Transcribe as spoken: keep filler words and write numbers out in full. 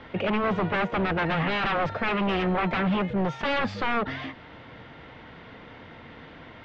And it was the best thing I've ever had. I was craving eating more down here from the south, so